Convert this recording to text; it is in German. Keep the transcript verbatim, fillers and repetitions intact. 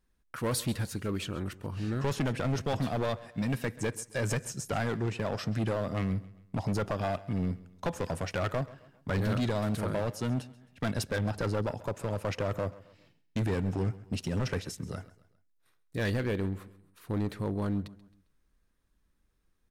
Crossfeed hast du, glaube ich, schon angesprochen, ne? Crossfeed habe ich angesprochen, aber im Endeffekt setzt, ersetzt es dadurch ja auch schon wieder ähm, noch einen separaten Kopfhörerverstärker, weil ja, die, die darin total. verbaut sind, ich meine, S B L macht ja selber auch Kopfhörerverstärker, die werden wohl nicht die allerschlechtesten sein. Ja, ich habe ja den Phonitor One